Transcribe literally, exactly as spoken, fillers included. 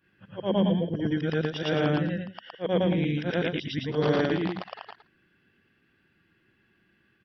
bamukubita cyane bamwita ikigwari